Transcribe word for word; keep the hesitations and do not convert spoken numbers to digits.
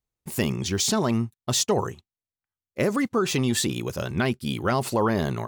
things. You're selling a story. Every person you see with a Nike, Ralph Lauren, or